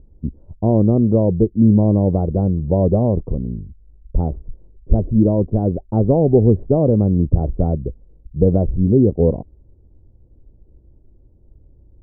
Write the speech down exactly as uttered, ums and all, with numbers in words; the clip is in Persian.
آنان را به ایمان آوردن وادار کنیم. پس کسی را که از عذاب و هشدار من می‌ترسد به وسیله قرآن